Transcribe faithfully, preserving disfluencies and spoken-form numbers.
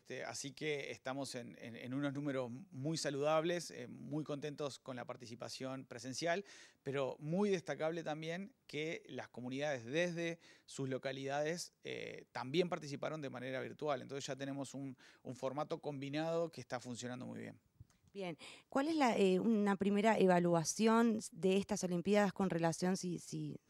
Así que estamos en, en, en unos números muy saludables, eh, muy contentos con la participación presencial, pero muy destacable también que las comunidades desde sus localidades eh, también participaron de manera virtual. Entonces ya tenemos un, un formato combinado que está funcionando muy bien. Bien, ¿cuál es la, eh, una primera evaluación de estas Olimpiadas con relación, si, si